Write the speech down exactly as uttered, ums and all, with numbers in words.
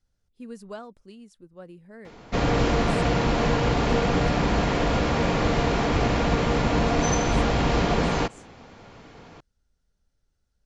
He was well pleased with what he heard.